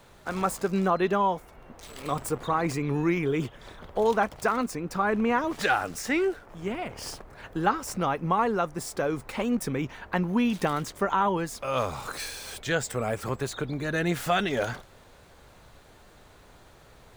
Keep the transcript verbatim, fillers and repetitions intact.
I must have nodded off. Not surprising, really. All that dancing tired me out. Dancing? Yes. Last night, my love the stove came to me and we danced for hours. Ugh, just when I thought this couldn't get any funnier.